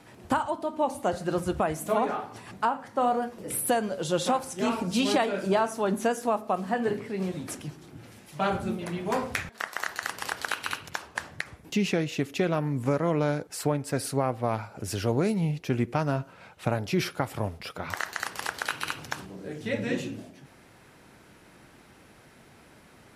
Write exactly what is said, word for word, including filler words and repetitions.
Ta oto postać, drodzy Państwo, ja. aktor scen rzeszowskich, ja, dzisiaj Słońcesław. ja, Słońcesław, pan Henryk Hryniewicki. Bardzo mi miło. Dzisiaj się wcielam w rolę Słońcesława z Żołyni, czyli pana Franciszka Frączka. Kiedyś